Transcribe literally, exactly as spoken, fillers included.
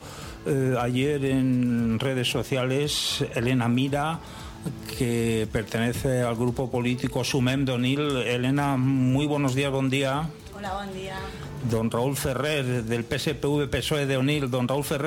eh, ayer en redes sociales Elena Mira, que pertenece al grupo político Sumem d'Onil. Elena, muy buenos días, buen día. Hola, buen día. Don Raúl Ferrer, del P S P V P S O E de Onil. Don Raúl Ferrer